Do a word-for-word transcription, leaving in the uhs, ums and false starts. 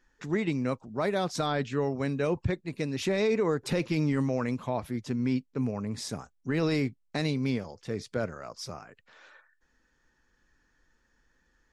reading nook right outside your window, picnic in the shade, or taking your morning coffee to meet the morning sun. Really, any meal tastes better outside.